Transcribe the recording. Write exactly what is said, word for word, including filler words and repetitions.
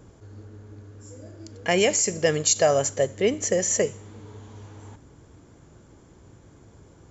а я всегда мечтала стать принцессой